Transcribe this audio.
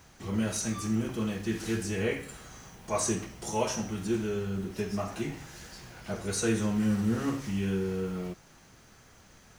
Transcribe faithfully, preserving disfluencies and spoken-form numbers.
Les premières cinq dix minutes, on a été très directs, pas assez proches, on peut dire, de, de peut-être marquer. Après ça, ils ont mis un mur, puis euh,